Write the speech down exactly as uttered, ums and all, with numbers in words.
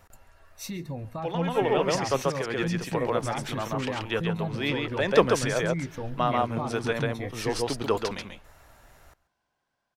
Polovinu výsledky vediecí to poradci nám môžu ľudia do Mzíry. Tento mesiac máme uzet tému zostup do tmy.